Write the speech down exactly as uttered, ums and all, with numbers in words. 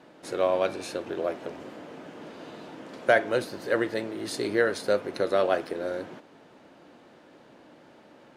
at all. I just simply like them. In fact, most of everything that you see here is stuff because I like it. Uh,